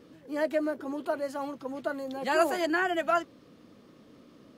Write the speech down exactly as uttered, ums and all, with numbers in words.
यहाँ के मैं कबूतर जैसा हूँ, कबूतर नहीं ज्यादा से ना रहने बाद